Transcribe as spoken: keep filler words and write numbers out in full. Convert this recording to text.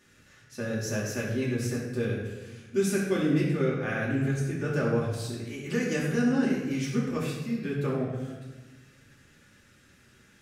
Ça, ça, ça vient de cette, de cette polémique à l'Université d'Ottawa. Et là, il y a vraiment, et je veux profiter de ton...